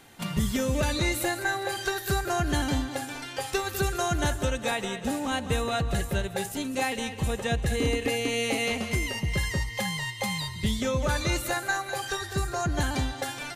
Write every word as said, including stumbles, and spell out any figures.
दियो वाली सनम तू सुनो ना, तू सुनो ना तोर गाड़ी धुआं देवत है, सर्विसिंग गाड़ी खोजत है रे। दियो वाली सनम तू सुनो ना,